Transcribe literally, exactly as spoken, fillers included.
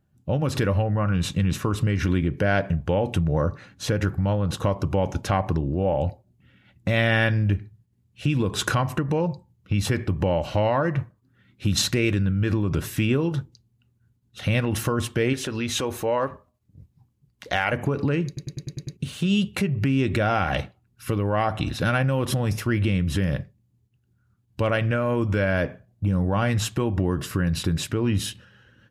Almost hit a home run in his, in his first major league at bat in Baltimore. Cedric Mullins caught the ball at the top of the wall. And he looks comfortable. He's hit the ball hard. He stayed in the middle of the field. He's handled first base, at least so far, adequately. He could be a guy for the Rockies. And I know it's only three games in. But I know that, you know, Ryan Spilborghs, for instance, Spilly's